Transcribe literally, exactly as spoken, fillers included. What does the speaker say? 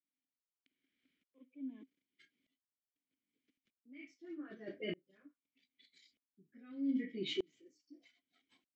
Okay ma'am. Next हम आ जाते हैं बेटा ग्राउंड टिश्यू सिस्टम।